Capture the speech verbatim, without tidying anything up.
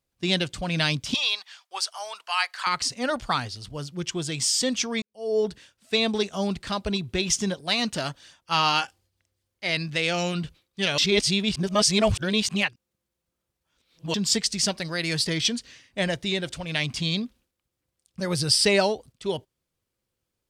The end of twenty nineteen was owned by Cox Enterprises, was which was a century-old family-owned company based in Atlanta, uh, and they owned, you know, sixty-something radio stations. And at the end of twenty nineteen, there was a sale to a